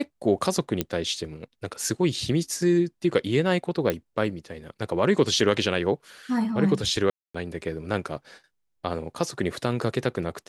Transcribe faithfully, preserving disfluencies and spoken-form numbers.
結構家族に対しても、なんかすごい秘密っていうか言えないことがいっぱいみたいな、なんか悪いことしてるわけじゃないよ。はいはい。悪いことしてるわけじゃないんだけれども、なんか、あの、家族に負担かけたくなく